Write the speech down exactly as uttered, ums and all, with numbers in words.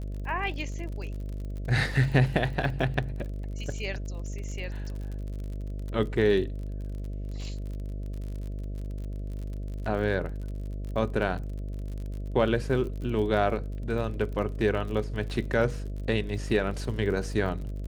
Ay, ese güey. Sí, cierto, sí, cierto. Ok. A ver, otra. ¿Cuál es el lugar de donde partieron los mexicas e iniciaron su migración?